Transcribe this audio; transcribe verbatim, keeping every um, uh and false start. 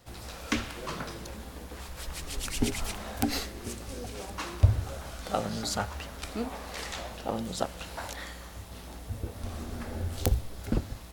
Tava no zap. Hum? Tava no zap.